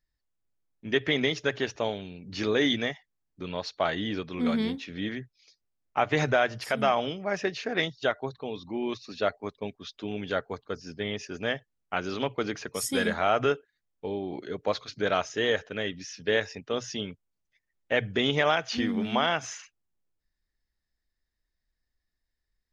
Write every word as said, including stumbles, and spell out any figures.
independente da questão de lei, né, do nosso país ou do lugar onde a Uhum, gente vive, a verdade de cada sim. um vai ser diferente, de acordo com os gostos, de acordo com o costume, de acordo com as vivências, né? Às vezes uma coisa que você considera Sim. errada, ou eu posso considerar certa, né? E vice-versa. Então, assim, é bem relativo, Uhum. mas